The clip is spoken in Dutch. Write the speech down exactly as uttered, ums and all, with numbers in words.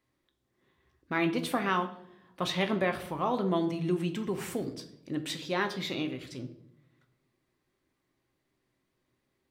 Maar in dit verhaal was Herrenberg vooral de man die Louis Doedel vond in een psychiatrische inrichting.